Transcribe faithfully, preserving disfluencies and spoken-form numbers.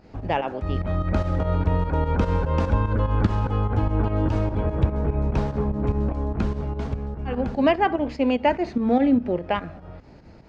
dalla botiga. El comerç de proximitat és molt important.